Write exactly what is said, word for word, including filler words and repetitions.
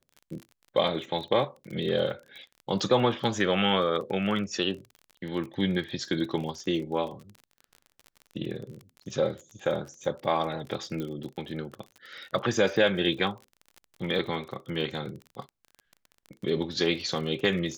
Bah, je pense pas, mais euh, en tout cas, moi, je pense que c'est vraiment euh, au moins une série qui vaut le coup, ne fût-ce que de commencer et voir si, euh, si ça, si ça, si ça parle à la personne de, de continuer ou pas. Après, c'est assez américain, américain, américain. Enfin, il y a beaucoup de séries qui sont américaines, mais